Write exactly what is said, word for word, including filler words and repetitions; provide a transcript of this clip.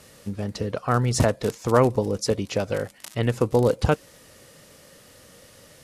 invented, armies had to throw bullets at each other, and if a bullet touched